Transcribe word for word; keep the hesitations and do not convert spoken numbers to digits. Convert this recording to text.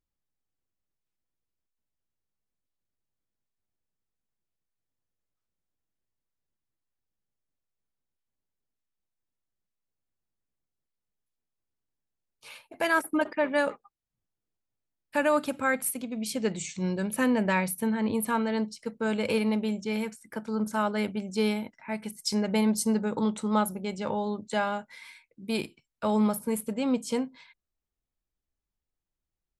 Ben aslında kara, karaoke partisi gibi bir şey de düşündüm. Sen ne dersin? Hani insanların çıkıp böyle eğlenebileceği, hepsi katılım sağlayabileceği, herkes için de benim için de böyle unutulmaz bir gece olacağı bir olmasını istediğim için.